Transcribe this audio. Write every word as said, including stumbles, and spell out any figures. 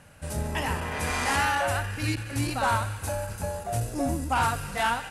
La, la, bi, bi, ba. Oop, ba, da.